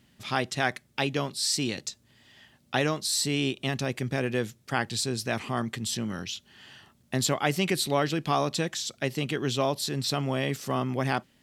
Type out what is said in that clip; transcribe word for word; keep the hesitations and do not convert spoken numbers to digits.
high tech, I don't see it. I don't see anti-competitive practices that harm consumers. And so I think it's largely politics. I think it results in some way from what happened